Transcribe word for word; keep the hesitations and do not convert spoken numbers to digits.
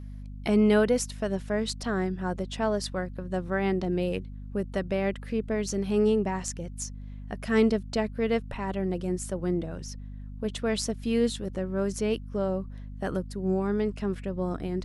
and noticed for the first time how the trellis work of the veranda made, with the bared creepers and hanging baskets, a kind of decorative pattern against the windows, which were suffused with a roseate glow that looked warm and comfortable and